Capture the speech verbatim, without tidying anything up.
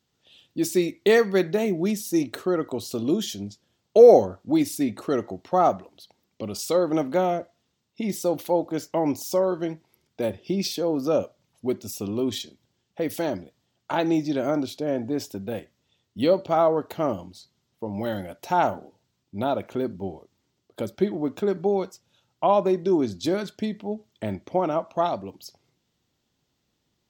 You see, every day we see critical solutions or we see critical problems. But a servant of God, he's so focused on serving that he shows up with the solution. Hey, family, I need you to understand this today. Your power comes from wearing a towel, not a clipboard. Because people with clipboards, all they do is judge people and point out problems.